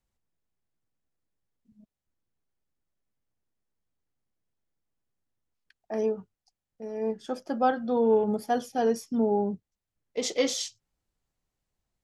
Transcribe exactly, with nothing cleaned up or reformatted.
ايوه. آه، شفت برضو مسلسل اسمه ايش ايش.